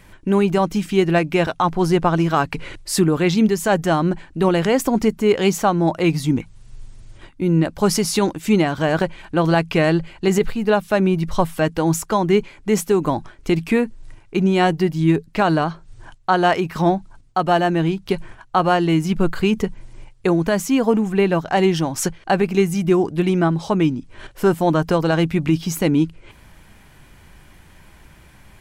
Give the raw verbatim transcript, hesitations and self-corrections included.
non identifiés de la guerre imposée par l'Irak sous le régime de Saddam, dont les restes ont été récemment exhumés. Une procession funéraire lors de laquelle les épris de la famille du prophète ont scandé des slogans tels que « Il n'y a de Dieu qu'Allah »,« Allah est grand »,« Abat l'Amérique »,« Abat les hypocrites » et ont ainsi renouvelé leur allégeance avec les idéaux de l'imam Khomeini, feu fondateur de la République islamique,